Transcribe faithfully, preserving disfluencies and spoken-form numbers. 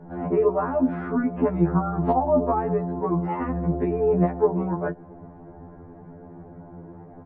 A loud shriek can be heard, followed by this grotesque baby necromorph.